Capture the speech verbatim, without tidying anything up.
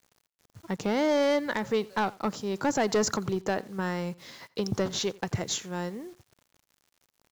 I can. I fin uh, okay, cause I just completed my internship attachment.